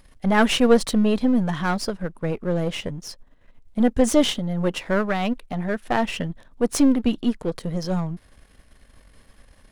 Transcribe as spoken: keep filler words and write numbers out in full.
and now she was to meet him in the house of her great relations, in a position in which her rank and her fashion would seem to be equal to his own.